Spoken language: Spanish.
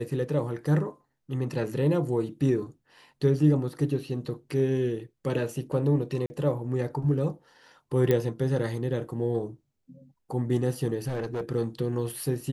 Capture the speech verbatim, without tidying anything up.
si le trabajo al carro y mientras drena voy y pido. Entonces digamos que yo siento que para así cuando uno tiene trabajo muy acumulado, podrías empezar a generar como combinaciones. A ver, de pronto no sé si